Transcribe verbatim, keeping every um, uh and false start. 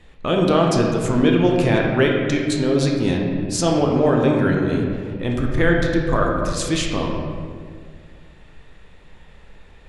Undaunted, the formidable cat raked Duke's nose again, somewhat more lingeringly, and prepared to depart with his fishbone.